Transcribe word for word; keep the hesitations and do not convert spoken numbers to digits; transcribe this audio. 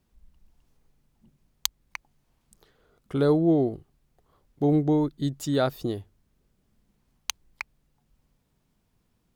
Klew'o gbóngbó í tí á fyɛn.